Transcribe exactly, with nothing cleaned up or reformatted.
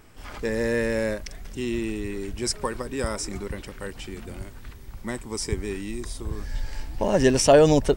É, e diz que pode variar assim durante a partida, né? Como é que você vê isso? Pode, ele saiu num,